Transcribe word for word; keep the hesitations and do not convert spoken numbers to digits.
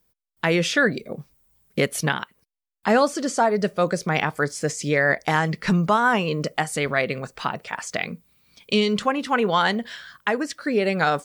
I assure you, it's not. I also decided to focus my efforts this year and combined essay writing with podcasting. In twenty twenty-one, I was creating a